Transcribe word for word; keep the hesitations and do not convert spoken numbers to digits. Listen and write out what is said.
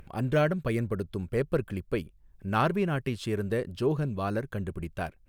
அன்றாடம் பயன்படுத்தும் பேப்பர் கிளிப்பை நார்வே நாட்டைச் சேர்ந்த ஜோஹன் வாலர் கண்டுபிடித்தார்.